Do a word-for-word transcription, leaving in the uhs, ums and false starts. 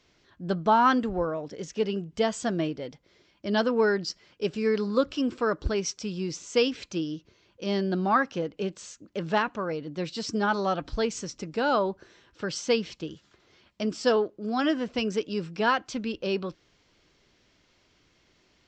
The bond world is getting decimated. In other words, if you're looking for a place to use safety in the market, it's evaporated. There's just not a lot of places to go for safety. And so one of the things that you've got to be able